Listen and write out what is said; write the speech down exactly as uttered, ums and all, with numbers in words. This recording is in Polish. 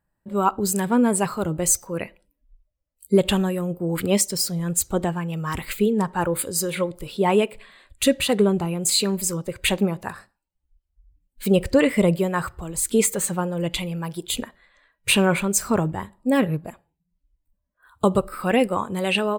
była uznawana za chorobę skóry. Leczono ją głównie stosując podawanie marchwi, naparów z żółtych jajek czy przeglądając się w złotych przedmiotach. W niektórych regionach Polski stosowano leczenie magiczne, przenosząc chorobę na rybę. Obok chorego należało